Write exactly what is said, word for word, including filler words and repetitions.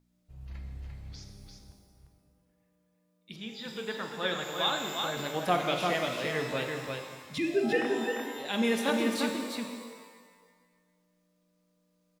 He's just a different player. Like a lot of these players, like we'll talk about Shaman later, but but I mean, it's nothing too.